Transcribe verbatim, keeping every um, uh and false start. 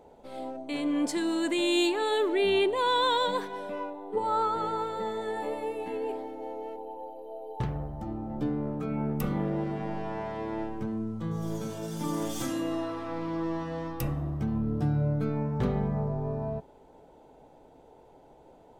Into the arena, why?